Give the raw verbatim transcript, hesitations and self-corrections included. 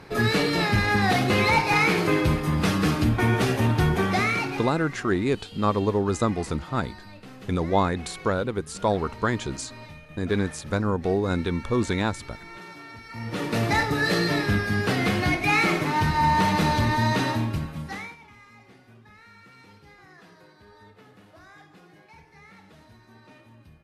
The latter tree it not a little resembles in height, in the wide spread of its stalwart branches, and in its venerable and imposing aspect.